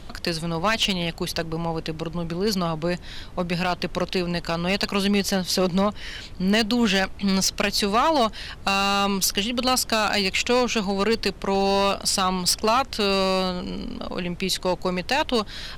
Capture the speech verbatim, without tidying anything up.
Акти звинувачення, якусь, так би мовити, брудну білизну, аби обіграти противника. Ну, я так розумію, це все одно не дуже спрацювало. Скажіть, будь ласка, якщо вже говорити про сам склад Олімпійського комітету,